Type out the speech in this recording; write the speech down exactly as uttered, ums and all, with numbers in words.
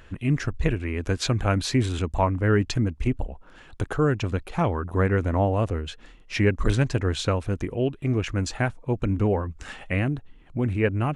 intrepidity that sometimes seizes upon very timid people, the courage of the coward greater than all others, she had presented herself at the old Englishman's half-open door, and, when he had not